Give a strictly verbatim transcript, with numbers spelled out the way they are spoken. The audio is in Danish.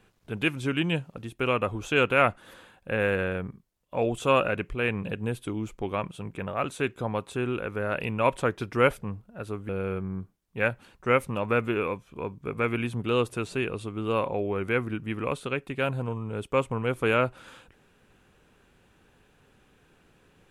den defensive linje, og de spillere, der huserer der. Øh, og så er det planen, at næste uges program, som generelt set kommer til at være en optakt til draften. Altså, øh, ja, draften, og hvad vi, og, og, hvad vi ligesom glæder os til at se, og så videre. Og øh, vi, vil, vi vil også rigtig gerne have nogle spørgsmål med for jer.